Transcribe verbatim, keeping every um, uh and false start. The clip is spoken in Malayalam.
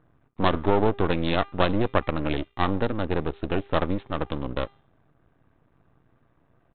മർഗോവോ തുടങ്ങിയ വലിയ പട്ടണങ്ങളിൽ അന്തർനഗര ബസ്സുകൾ സർവീസ് നടത്തുന്നുണ്ട്.